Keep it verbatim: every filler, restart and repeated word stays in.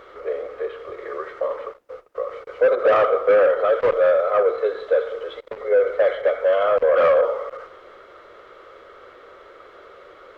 being basically irresponsible in the process. What about the bears? I thought, uh, how was his testing? Does he think we have a tax cut now? Or no.